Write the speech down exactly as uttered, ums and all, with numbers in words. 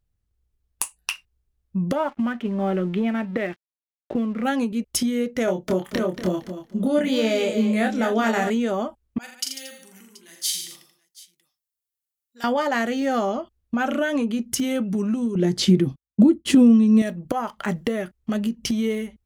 Bok ma kingolo gin adek kun rangigi tye te opok te opok gurye inget lawal aryo ma tye bulu lacido lawal aryo ma rangigi tye bulu lacido gucung inget bok adek ma gitye